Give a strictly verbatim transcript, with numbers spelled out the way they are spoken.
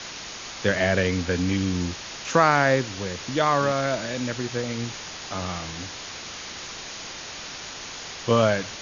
they're adding the new tribe with Yara and everything. Um, but